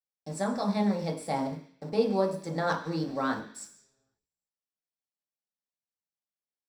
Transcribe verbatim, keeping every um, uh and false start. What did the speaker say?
As Uncle Henry had said, the big woods did not breed runts.